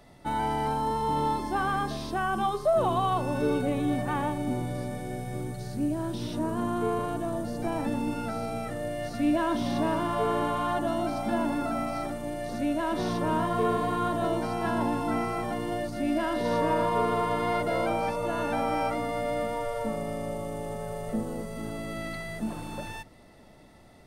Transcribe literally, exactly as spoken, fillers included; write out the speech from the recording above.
Our shadows holding hands. See our shadows dance. See our shadows dance. See our shadows dance. See our shadows dance.